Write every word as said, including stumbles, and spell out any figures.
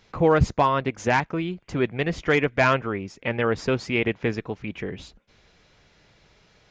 correspond exactly to administrative boundaries and their associated physical features.